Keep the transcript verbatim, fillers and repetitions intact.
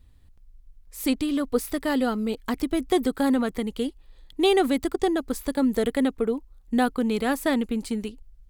సిటీలో పుస్తకాలు అమ్మే అతిపెద్ద దుకాణం అతనికి నేను వెతుకుతున్న పుస్తకం దొరకనప్పుడు నాకు నిరాశ అనిపించింది.